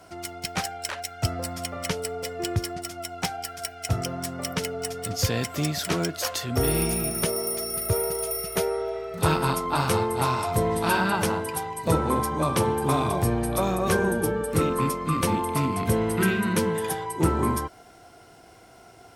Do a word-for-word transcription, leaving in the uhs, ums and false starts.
and said these words to me. Ah, ah, ah, ah, ah, oh, oh, oh, oh, oh, mm, mm, mm, mm, mm, ooh, ooh.